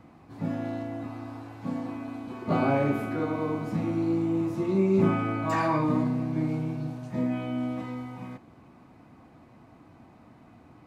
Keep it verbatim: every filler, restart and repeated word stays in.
Life goes easy on me.